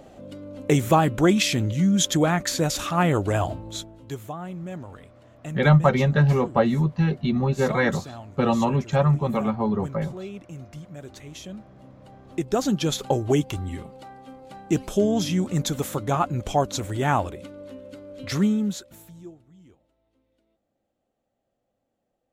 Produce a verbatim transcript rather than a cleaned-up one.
a vibration used to access higher realms, divine memory. Eran parientes de los Paiute y muy guerreros, pero no lucharon contra los europeos. It doesn't just awaken you. It pulls you into the forgotten parts of reality. Dreams